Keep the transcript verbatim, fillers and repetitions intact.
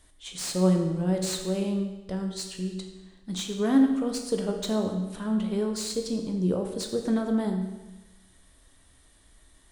She saw him ride swaying down the street, and she ran across to the hotel and found Hale sitting in the office with another man.